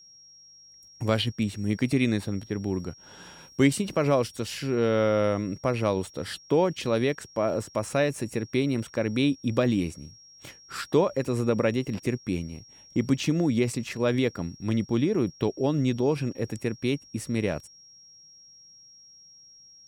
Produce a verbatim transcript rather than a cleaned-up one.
ваши письма. Екатерина из Санкт-Петербурга. Поясните, пожалуйста, ш, э, пожалуйста, что человек спа- спасается терпением скорбей и болезней? Что это за добродетель терпения? И почему, если человеком манипулируют, то он не должен это терпеть и смиряться?